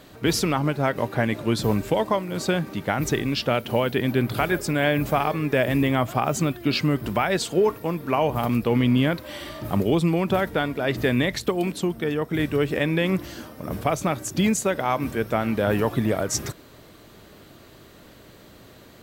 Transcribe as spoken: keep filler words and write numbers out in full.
Bis zum Nachmittag auch keine größeren Vorkommnisse. Die ganze Innenstadt heute in den traditionellen Farben der Endinger Fasnet geschmückt. Weiß, Rot und Blau haben dominiert. Am Rosenmontag dann gleich der nächste Umzug der Joggeli durch Ending. Und am Fastnachtsdienstagabend wird dann der Joggeli als